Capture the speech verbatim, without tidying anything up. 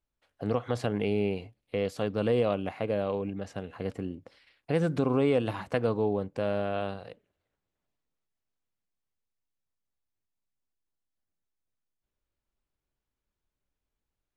هنروح مثلا ايه, إيه صيدلية ولا حاجة، اقول مثلا الحاجات ال... الحاجات الضرورية اللي هحتاجها جوه انت.